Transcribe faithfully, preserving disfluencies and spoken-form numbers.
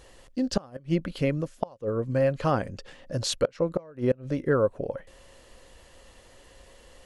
In time, he became the father of mankind and special guardian of the Iroquois.